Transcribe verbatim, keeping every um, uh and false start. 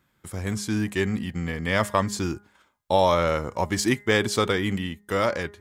fra hans side igen i den nære fremtid. Og, og hvis ikke, hvad er det så, der egentlig gør, at